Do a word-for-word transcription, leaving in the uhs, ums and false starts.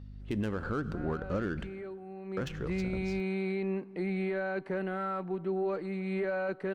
He had never heard the word uttered in terrestrial sense.